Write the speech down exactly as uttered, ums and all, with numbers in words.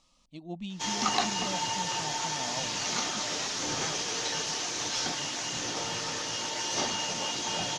It will be here in less than half an hour.